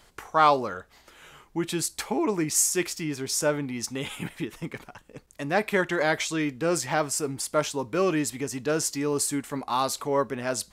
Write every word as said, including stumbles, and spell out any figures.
Prowler, which is totally sixties or seventies name if you think about it. And that character actually does have some special abilities because he does steal a suit from Oscorp and has